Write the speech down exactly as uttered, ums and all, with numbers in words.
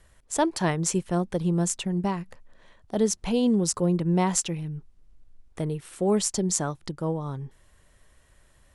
Sometimes he felt that he must turn back, that his pain was going to master him. Then he forced himself to go on.